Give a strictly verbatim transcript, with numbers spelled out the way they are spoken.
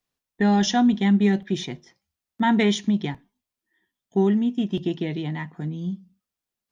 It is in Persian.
به آشا میگم بیاد پیشت. من بهش میگم. قول میدی دیگه گریه نکنی؟